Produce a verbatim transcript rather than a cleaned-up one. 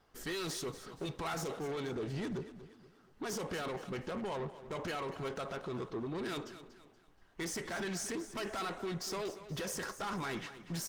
defenso, um Plaza Colônia da vida, mas é o Penharol que vai ter a bola, é o Penharol que vai estar atacando a todo momento. Esse cara, ele sempre vai estar na condição de acertar mais, de